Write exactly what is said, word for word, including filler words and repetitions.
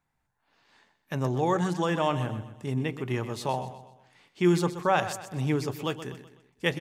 And the Lord has laid on him the iniquity of us all. He was oppressed and he was afflicted,